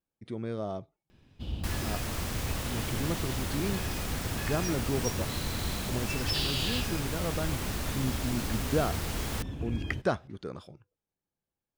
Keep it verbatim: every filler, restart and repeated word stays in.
הייתי אומר, המרכיבים התרבותיים גם לדור הבא. כלומר, אצל אשכנזים זה במידה רבה נגדע, או נקטע יותר נכון.